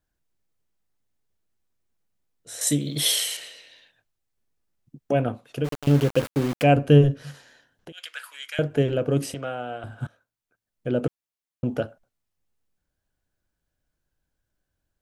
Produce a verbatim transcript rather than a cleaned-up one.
Sí, bueno, creo que tengo que perjudicarte, tengo que perjudicarte en la próxima, en la pregunta.